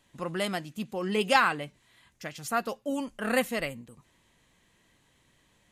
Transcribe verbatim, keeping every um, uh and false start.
un problema di tipo legale, cioè c'è stato un referendum.